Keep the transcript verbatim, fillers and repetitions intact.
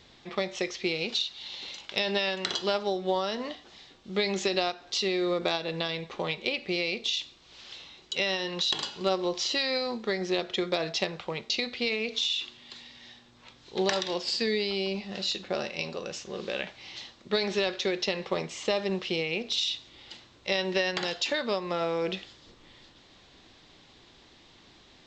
nine point six pH, and then level one brings it up to about a nine point eight pH, and level two brings it up to about a ten point two pH. Level three, I should probably angle this a little better, brings it up to a ten point seven pH, and then the turbo mode